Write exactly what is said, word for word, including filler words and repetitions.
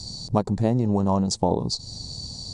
My companion went on as follows.